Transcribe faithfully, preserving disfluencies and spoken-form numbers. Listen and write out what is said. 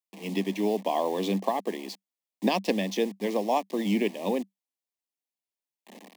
individual borrowers and properties. Not to mention, there's a lot for you to know and